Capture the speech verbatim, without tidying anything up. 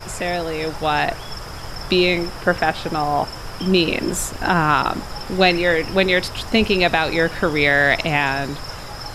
necessarily what being professional means um, when you're when you're thinking about your career and